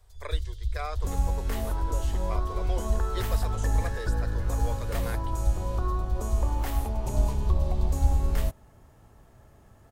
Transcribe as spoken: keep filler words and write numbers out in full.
pregiudicato che poco prima ne aveva scippato la moglie e è passato sopra la testa con la ruota della macchina.